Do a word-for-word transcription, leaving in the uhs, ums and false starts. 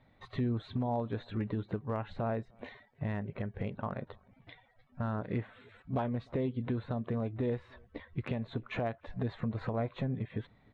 It's too small, just to reduce the brush size, and you can paint on it. Uh, if by mistake you do something like this, you can subtract this from the selection. If you